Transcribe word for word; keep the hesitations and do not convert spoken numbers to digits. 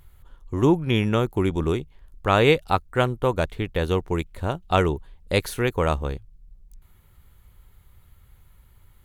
ৰোগ নিৰ্ণয় কৰিবলৈ প্ৰায়ে আক্ৰান্ত গাঁঠিৰ তেজৰ পৰীক্ষা আৰু এক্স-ৰে কৰা হয়।